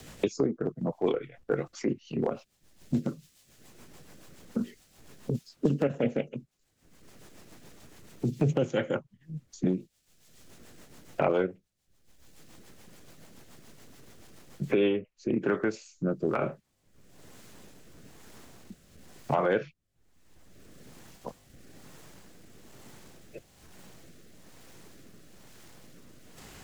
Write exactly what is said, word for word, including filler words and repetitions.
eso y creo que no podría, pero sí, igual. Sí, a ver, sí, sí, creo que es natural. A ver,